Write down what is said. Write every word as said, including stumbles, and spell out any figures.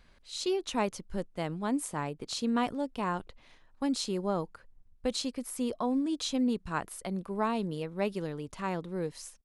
She had tried to put them one side that she might look out when she awoke, but she could see only chimney pots and grimy, irregularly tiled roofs.